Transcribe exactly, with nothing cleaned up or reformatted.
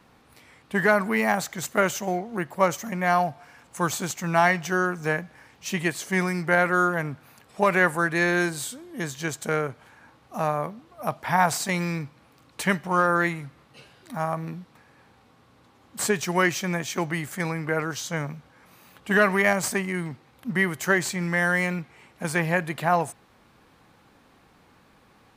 Dear God, we ask a special request right now for Sister Niger, that she gets feeling better, and whatever it is, is just a, a, a passing, temporary um, situation, that she'll be feeling better soon. Dear God, we ask that you be with Tracy and Marion as they head to California.